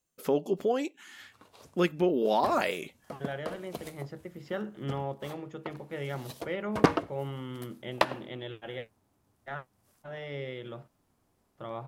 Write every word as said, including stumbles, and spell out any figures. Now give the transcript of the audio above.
focal point. Like, but why? El área de la inteligencia artificial no tengo mucho tiempo que digamos, pero con en, en el área de los trabajos